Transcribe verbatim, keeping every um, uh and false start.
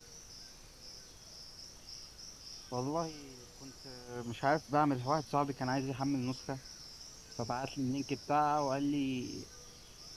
والله كنت مش عارف بعمل، واحد صاحبي كان عايز يحمل نسخة، فبعت لي اللينك بتاعها وقال لي